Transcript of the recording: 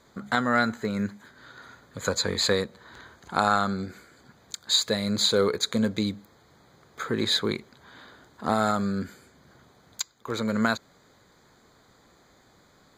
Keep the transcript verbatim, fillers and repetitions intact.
amaranthine, if that's how you say it, um, stain, so it's going to be pretty sweet. Um, of course, I'm going to mask.